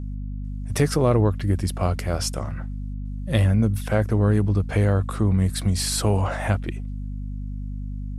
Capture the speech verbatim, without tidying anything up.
It takes a lot of work to get these podcasts done, and the fact that we're able to pay our crew makes me so happy.